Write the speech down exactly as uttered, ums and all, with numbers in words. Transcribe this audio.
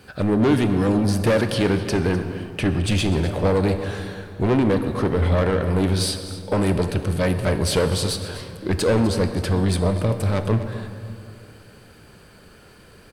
And removing rules dedicated to, the, to reducing inequality will only make recruitment harder and leave us unable to provide vital services. It's almost like the Tories want that to happen.